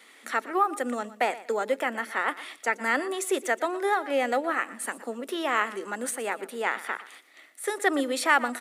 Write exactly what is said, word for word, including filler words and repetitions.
คับร่วมจำนวนแปดตัวด้วยกันนะคะจากนั้นนิสิตจะต้องเลือกเรียนระหว่างสังคมวิทยาหรือมนุษยวิทยาค่ะซึ่งจะมีวิชาบังคับ